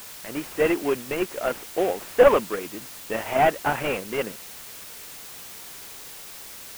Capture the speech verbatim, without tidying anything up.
and he said it would make us all celebrated that had a hand in it.